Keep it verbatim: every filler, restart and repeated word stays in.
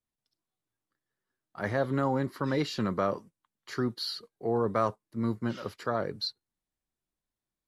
I have no information about troops or about the movement of tribes.